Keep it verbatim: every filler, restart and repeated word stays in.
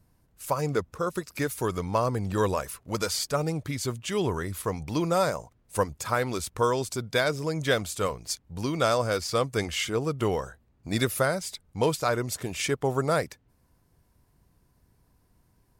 Find the perfect gift for the mom in your life with a stunning piece of jewelry from Blue Nile. From timeless pearls to dazzling gemstones, Blue Nile has something she'll adore. Need it fast? Most items can ship overnight.